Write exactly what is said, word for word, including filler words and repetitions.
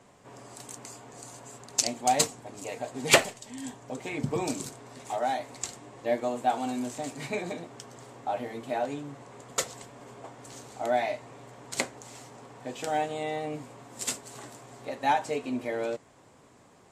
Lengthwise, if I can get it cut through there. Okay, boom. Alright. There goes that one in the sink. Out here in Cali. Alright. Cut your onion. Get that taken care of.